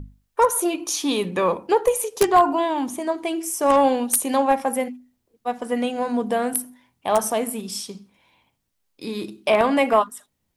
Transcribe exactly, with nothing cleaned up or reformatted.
Qual sentido? Não tem sentido algum. Se não tem som, se não vai fazer, vai fazer nenhuma mudança, ela só existe. E é um negócio.